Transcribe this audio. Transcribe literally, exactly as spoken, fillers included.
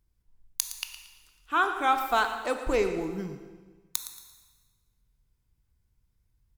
Hankrafa epuei wɔ wim.